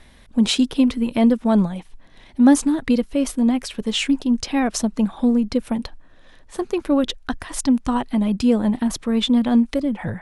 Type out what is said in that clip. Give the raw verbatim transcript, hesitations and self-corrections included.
When she came to the end of one life, it must not be to face the next with a shrinking terror of something wholly different, something for which accustomed thought and ideal and aspiration had unfitted her.